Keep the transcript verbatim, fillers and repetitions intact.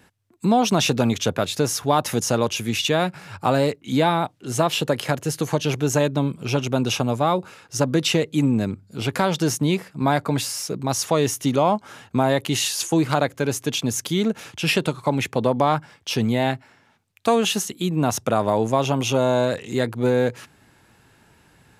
Można się do nich czepiać, to jest łatwy cel oczywiście, ale ja zawsze takich artystów chociażby za jedną rzecz będę szanował, za bycie innym, że każdy z nich ma jakąś, ma swoje stylo, ma jakiś swój charakterystyczny skill, czy się to komuś podoba, czy nie, to już jest inna sprawa. Uważam, że jakby